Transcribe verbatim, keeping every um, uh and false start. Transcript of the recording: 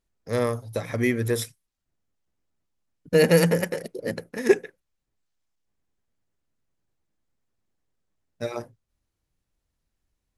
اه طيب حبيبي تسلم. اه